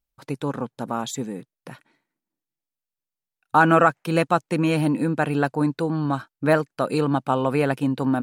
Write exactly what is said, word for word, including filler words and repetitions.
kohti turruttavaa syvyyttä. Anorakki lepatti miehen ympärillä kuin tumma, veltto ilmapallo vieläkin tummempana